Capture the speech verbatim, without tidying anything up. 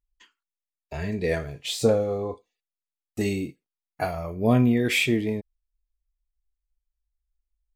Nine damage. So the uh, one you're shooting